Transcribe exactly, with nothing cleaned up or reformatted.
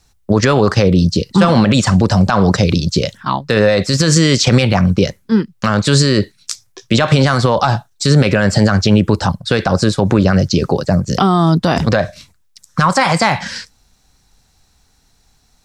我觉得我可以理解，虽然我们立场不同，嗯、但我可以理解。好，对对，这这是前面两点。嗯啊、呃，就是比较偏向说，啊、呃，就是每个人成长经历不同，所以导致说不一样的结果这样子。嗯，对对。然后再来再来